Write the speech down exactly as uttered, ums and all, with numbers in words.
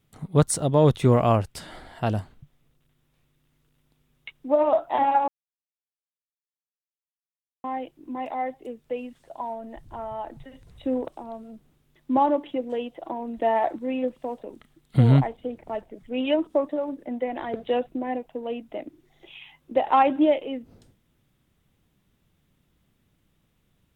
What's about your art, Hala? Well, uh, my my art is based on uh, just to um, manipulate on the real photos. So mm-hmm. I take like the real photos and then I just manipulate them. The idea is